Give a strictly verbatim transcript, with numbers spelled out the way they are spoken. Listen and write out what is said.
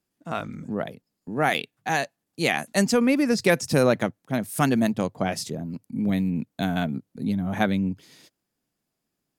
Um, right, right. Uh, yeah. And so maybe this gets to like a kind of fundamental question when, um, you know, having